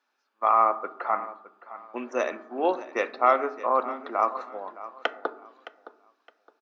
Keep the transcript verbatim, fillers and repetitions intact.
Es war bekannt. Unser Entwurf der Tagesordnung lag vor.